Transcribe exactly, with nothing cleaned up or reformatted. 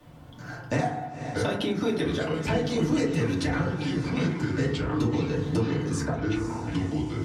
え最近増えてるじゃん。最近増えてるじゃん。増えてるじゃん。どこでどこですか。どこで